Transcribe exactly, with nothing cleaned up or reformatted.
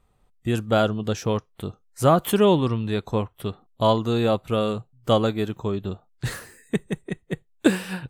Bir bermuda şorttu. Zatürre olurum diye korktu. Aldığı yaprağı dala geri koydu.